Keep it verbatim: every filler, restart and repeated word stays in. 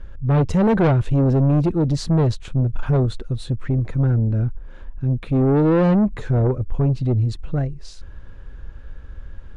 By telegraph he was immediately dismissed from the post of Supreme Commander and Kurylenko appointed in his place.